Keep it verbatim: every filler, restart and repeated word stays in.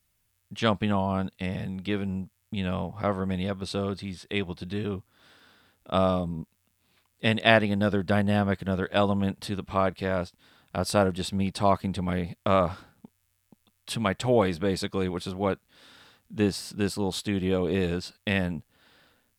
jumping on and giving, you know, however many episodes he's able to do, um, and adding another dynamic, another element to the podcast outside of just me talking to my uh, to my toys, basically, which is what this this little studio is. And